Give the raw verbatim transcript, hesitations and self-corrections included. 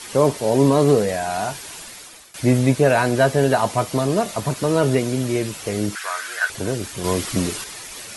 Çok olmaz o ya. Biz bir kere hani zaten öyle apartmanlar, apartmanlar zengin diye bir şey vardı ya. Hatırlıyor musun o şimdi?